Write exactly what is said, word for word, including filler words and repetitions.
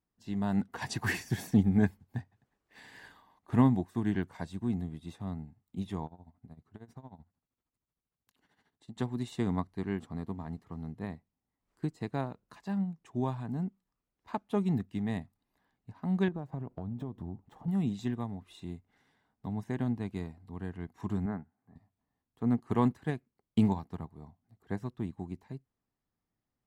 지만 가지고 있을 수 있는 네. 그런 목소리를 가지고 있는 뮤지션이죠. 네, 그래서 진짜 후디 씨의 음악들을 전에도 많이 들었는데 그 제가 가장 좋아하는 팝적인 느낌의 한글 가사를 얹어도 전혀 이질감 없이 너무 세련되게 노래를 부르는 네, 저는 그런 트랙인 것 같더라고요. 그래서 또 이 곡이 타이